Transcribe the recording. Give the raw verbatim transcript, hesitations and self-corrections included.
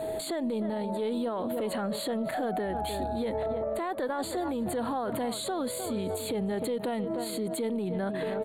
圣灵呢也有非常深刻的体验。在他得到圣灵之后，在受洗前的这段时间里呢，